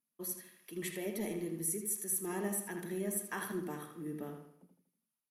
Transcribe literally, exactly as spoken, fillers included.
ging später in den Besitz des Malers Andreas Achenbach über.